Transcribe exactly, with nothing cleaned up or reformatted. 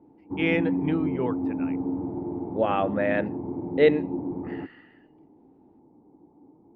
in New York tonight. Wow, man. And